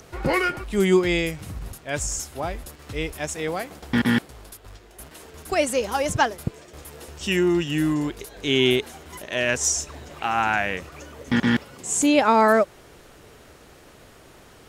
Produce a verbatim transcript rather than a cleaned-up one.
Q U A S Y A S A Y. Quasi, how you spell it? Q U A S I. C R